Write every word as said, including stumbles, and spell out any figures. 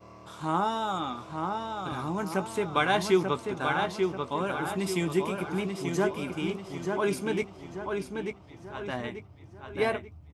हाँ हाँ रावण सबसे बड़ा शिव भक्त था, बड़ा शिव भक्त और उसने शिव जी की कितनी पूजा की थी। और इसमें दिख और इसमें दिख आता है यार